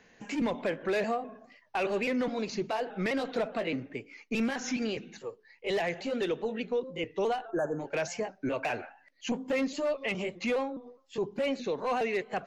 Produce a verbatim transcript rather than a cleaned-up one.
Sentimos perplejos al gobierno municipal menos transparente y más siniestro en la gestión de lo público de toda la democracia local. Suspenso en gestión, suspenso, roja directa